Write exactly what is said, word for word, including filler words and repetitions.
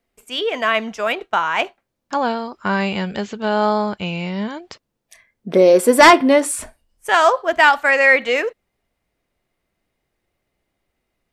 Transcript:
Stacy, and I'm joined by... Hello, I am Isabel, and... This is Agnes. So, without further ado...